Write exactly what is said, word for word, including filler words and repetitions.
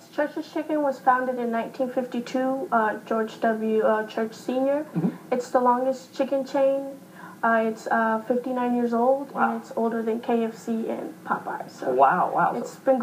Church's Chicken was founded in nineteen fifty-two. Uh, George W. Uh, Church Senior Mm-hmm. It's the longest chicken chain. Uh, it's uh, fifty-nine years old, wow. and it's older than K F C and Popeyes. So wow, wow. It's been